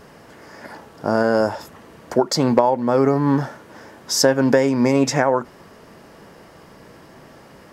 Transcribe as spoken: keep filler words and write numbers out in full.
uh, fourteen baud modem, seven bay mini tower.